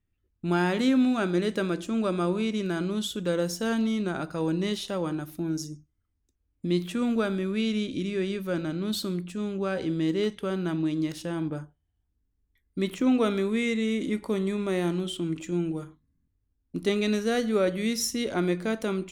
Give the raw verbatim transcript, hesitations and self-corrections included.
Mwalimu ameleta machungwa mawili na nusu darasani na akaonesha wanafunzi. Michungwa miwili iliyoiva na nusu mchungwa imeletwa na mwenye shamba. Michungwa miwili iko nyuma ya nusu mchungwa. Mtengenezaji wa juisi amekata mchungwa